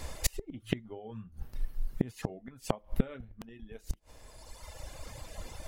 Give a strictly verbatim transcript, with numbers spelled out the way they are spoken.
Ikke gå den. Vi så den satt der, men de leste